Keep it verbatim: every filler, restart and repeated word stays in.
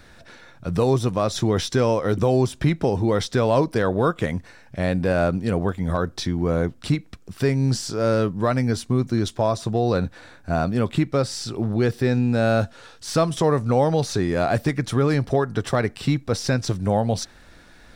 those of us who are still, or those people who are still out there working and, um, you know, working hard to uh, keep things uh, running as smoothly as possible and, um, you know, keep us within uh, some sort of normalcy. Uh, I think it's really important to try to keep a sense of normalcy.